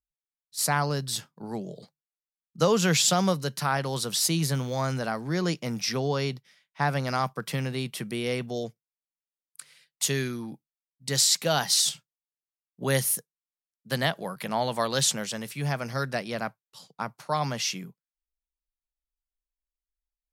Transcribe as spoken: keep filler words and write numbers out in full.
Salads rule. Those are some of the titles of season one that I really enjoyed having an opportunity to be able to discuss with the network and all of our listeners. And if you haven't heard that yet, I, I promise you,